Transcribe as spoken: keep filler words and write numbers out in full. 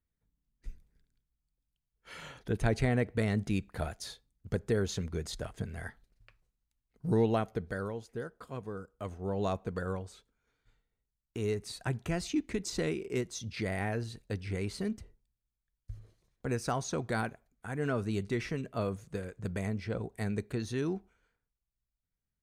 The Titanic band deep cuts, but there's some good stuff in there. Roll Out the Barrels, their cover of Roll Out the Barrels, it's, I guess you could say it's jazz adjacent, but it's also got, I don't know, the addition of the, the banjo and the kazoo.